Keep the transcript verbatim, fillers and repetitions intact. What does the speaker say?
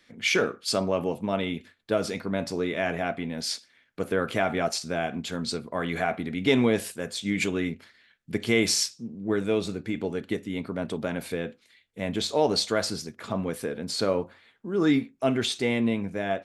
Sure, some level of money does incrementally add happiness, but there are caveats to that in terms of, are you happy to begin with? That's usually the case where those are the people that get the incremental benefit and just all the stresses that come with it. And so really understanding that